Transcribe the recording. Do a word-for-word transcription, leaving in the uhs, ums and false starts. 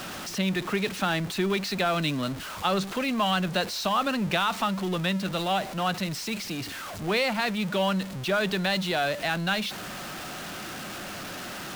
team to cricket fame two weeks ago in England, I was put in mind of that Simon and Garfunkel lament of the late nineteen sixties. Where have you gone, Joe DiMaggio, our nation...